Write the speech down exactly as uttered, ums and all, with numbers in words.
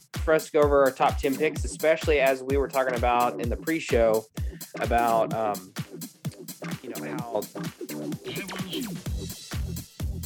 for us to go over our top ten picks, especially as we were talking about in the pre-show about, um, you know, how